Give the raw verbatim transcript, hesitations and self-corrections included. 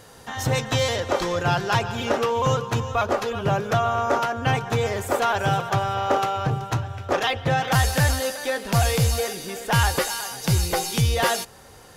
गे तोरा लागी रो दीपक ललन गे सरबन राइटर राजन के धइल हिसाब जिंदगी